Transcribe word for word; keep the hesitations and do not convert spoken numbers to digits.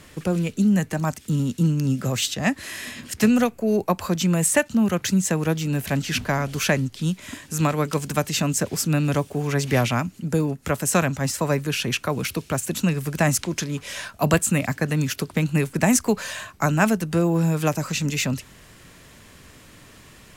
Zupełnie inny temat i inni goście. W tym roku obchodzimy setną rocznicę urodzin Franciszka Duszeńki, zmarłego w dwa tysiące ósmym roku rzeźbiarza. Był profesorem Państwowej Wyższej Szkoły Sztuk Plastycznych w Gdańsku, czyli obecnej Akademii Sztuk Pięknych w Gdańsku, a nawet był w latach osiemdziesiątych